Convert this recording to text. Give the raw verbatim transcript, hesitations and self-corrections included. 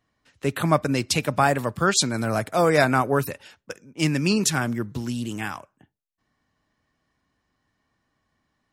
They come up and they take a bite of a person and they're like, oh yeah, not worth it. But in the meantime, you're bleeding out.